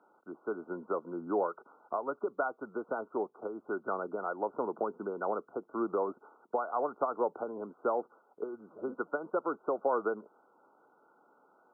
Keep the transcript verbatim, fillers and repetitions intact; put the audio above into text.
the citizens of New York. Uh, let's get back to this actual case here, John. Again, I love some of the points you made, and I want to pick through those. But I want to talk about Penny himself. His defense efforts so far have been